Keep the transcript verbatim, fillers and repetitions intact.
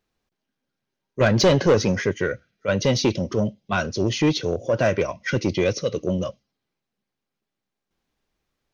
软件特性是指软件系统中满足需求或代表设计决策的功能。